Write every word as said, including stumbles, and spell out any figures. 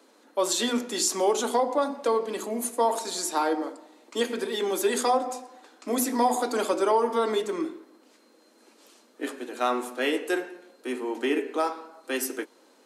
Als Schild ist das Morschenkoppen, da bin ich aufgewachsen, das ist das Heim. Ich bin der Imus Richard, Musik machen und ich habe den Orgel mit dem... Ich bin der Kampf Peter, bin von Birkla, besser bekannt.